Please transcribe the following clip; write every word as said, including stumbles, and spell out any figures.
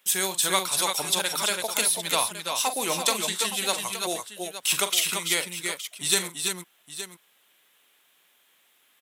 보세요. 제가 가서 검찰의 칼에 꺾겠습니다 하고 영장실질심사 받고 기각시킨 게 이재명 이재명 이재명